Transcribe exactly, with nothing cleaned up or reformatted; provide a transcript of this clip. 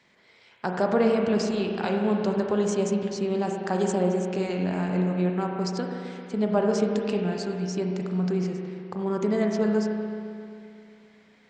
Acá, por ejemplo, sí, hay un montón de policías, inclusive en las calles a veces que la- el gobierno ha puesto. Sin embargo, siento que no es suficiente, como tú dices. Como no tienen el sueldo